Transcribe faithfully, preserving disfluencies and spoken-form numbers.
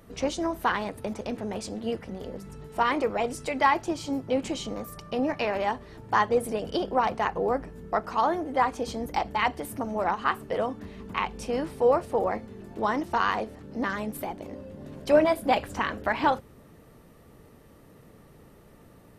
nutritional science into information you can use. Find a registered dietitian nutritionist in your area by visiting eat right dot org or calling the dietitians at Baptist Memorial Hospital at two four four, one five nine seven. Join us next time for Health